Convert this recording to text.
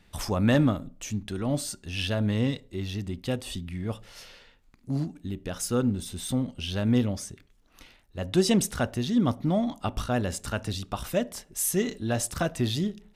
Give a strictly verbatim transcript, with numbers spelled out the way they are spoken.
Parfois même, tu ne te lances jamais et j'ai des cas de figure où les personnes ne se sont jamais lancées. La deuxième stratégie maintenant, après la stratégie parfaite, c'est la stratégie